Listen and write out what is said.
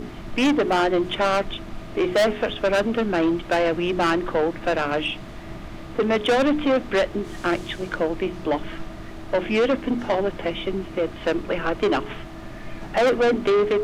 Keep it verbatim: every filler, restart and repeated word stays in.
Be the man in charge, these efforts were undermined by a wee man called Farage. The majority of Britons actually called his bluff. Of European politicians they had simply had enough. Out went David